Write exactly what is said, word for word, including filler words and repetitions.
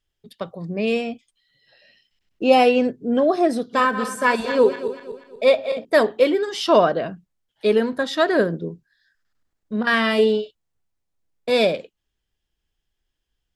para comer. E aí, no resultado, saiu... É, então, ele não chora. Ele não tá chorando. Mas, é,